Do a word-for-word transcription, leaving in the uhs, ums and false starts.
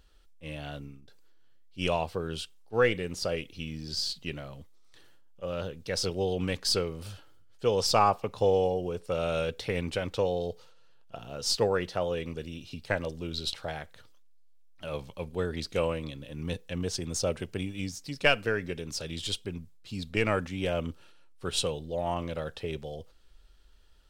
and he offers great insight. He's, you know, uh, I guess a little mix of philosophical with a tangential uh, storytelling that he, he kind of loses track of, of where he's going and, and, and missing the subject. But he, he's he's got very good insight. He's just been he's been our G M for so long at our table.